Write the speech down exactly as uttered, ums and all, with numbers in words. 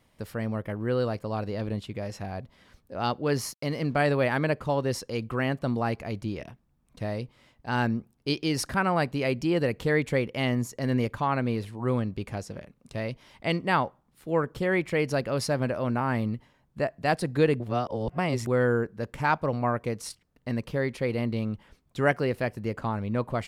the framework. I really liked a lot of the evidence you guys had. Uh, was and, and by the way, I'm going to call this a Grantham-like idea, okay? Um, it is kind of like the idea that a carry trade ends and then the economy is ruined because of it, okay? And now, for carry trades like oh seven to oh nine, that, that's a good example where the capital markets and the carry trade ending directly affected the economy, no question